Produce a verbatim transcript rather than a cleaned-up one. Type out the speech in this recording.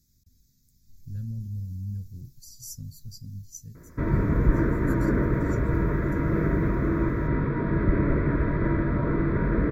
L'amendement numéro six cent soixante-dix-sept